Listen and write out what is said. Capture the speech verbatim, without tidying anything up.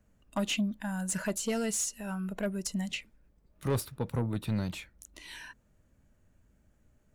Очень э, захотелось э, попробовать иначе. Просто попробовать иначе.